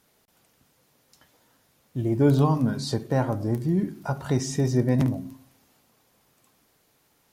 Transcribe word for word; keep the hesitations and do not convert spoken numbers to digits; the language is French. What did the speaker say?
Les deux hommes se perdent de vue après ces événements.